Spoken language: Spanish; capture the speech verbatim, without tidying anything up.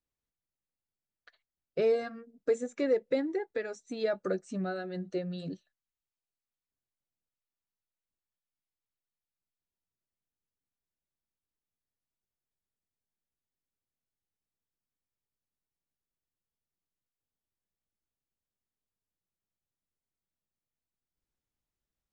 Em, pues es que depende, pero sí aproximadamente mil.